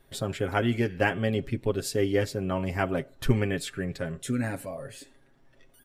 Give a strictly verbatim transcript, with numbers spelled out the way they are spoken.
some shit. How do you get that many people to say yes and only have like two minutes screen time? Two and a half hours.